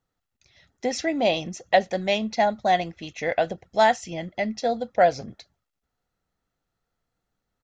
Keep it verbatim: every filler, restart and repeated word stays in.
This remains as the main town planning feature of the Poblacion until the present.